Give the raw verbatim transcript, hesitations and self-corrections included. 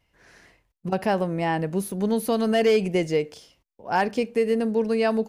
Bakalım yani bu bunun sonu nereye gidecek? O erkek dediğinin burnu yamuk